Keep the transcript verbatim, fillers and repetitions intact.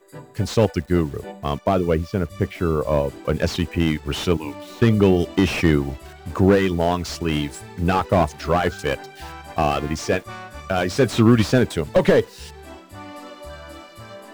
consult the guru. Um, by the way, he sent a picture of an S V P Russillo single issue, gray long sleeve, knockoff dry fit uh, that he sent. Uh, he said Cerruti sent it to him. Okay.